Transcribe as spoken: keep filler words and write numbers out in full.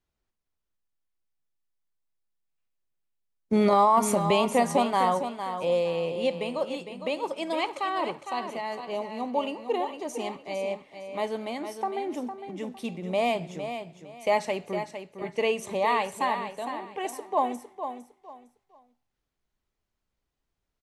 Nossa, bem tradicional. É, e é bem, go- e, bem, go- e não é caro, sabe? Assim, É é um, é um bolinho grande, assim, é, é mais ou menos o tamanho de um, de um quibe médio. Você acha aí por, por três reais, sabe? Então é um preço bom.